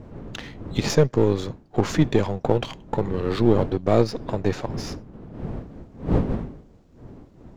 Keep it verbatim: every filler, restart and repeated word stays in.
Il s'impose au fil des rencontres comme un joueur de base en défense.